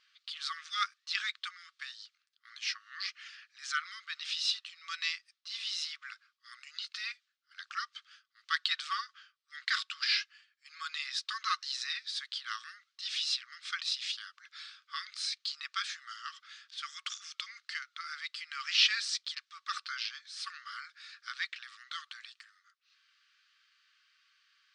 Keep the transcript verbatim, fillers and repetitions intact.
qu'ils envoient directement au pays. En échange, les Allemands bénéficient d'une monnaie divisible en unités, la clope, en paquets de vin ou en cartouches. Une monnaie standardisée, ce qui la rend difficilement falsifiable. Hans, qui n'est pas fumeur, se retrouve donc avec une richesse qu'il peut partager sans mal avec les vendeurs de légumes.